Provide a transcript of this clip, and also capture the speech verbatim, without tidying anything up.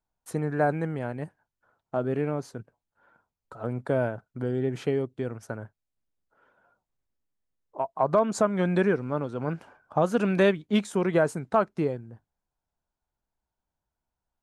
Sinirlendim yani. Haberin olsun. Kanka böyle bir şey yok diyorum sana. A- adamsam gönderiyorum lan o zaman. Hazırım de ilk soru gelsin tak diye eline.